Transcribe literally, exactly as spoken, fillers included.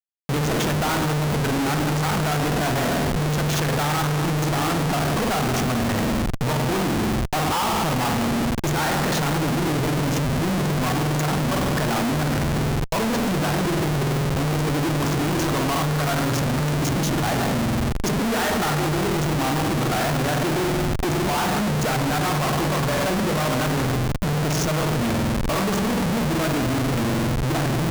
बेशक शैतान लोगों के दरमियान फसाद डाल देता है, बेशक शैतान इंसान का खुदा दुश्मन है। वह और आप फरमाएं, इस आयत का शामिल ये है कि मुसलमानों के साथ वक्त कलामी न करें और उन्हें हिदायत देते मुस्लिम सल्लल्लाहु अलैहि वसल्लम इसकी शिकायत है। इसलिए आयत नाज़िल हुई, मुसलमानों को बताया गया कि वो इस बात की जाहिलाना बातों का वैसा ही जवाब न दें, सबक दें और मुस्लिम भी दुआ दें।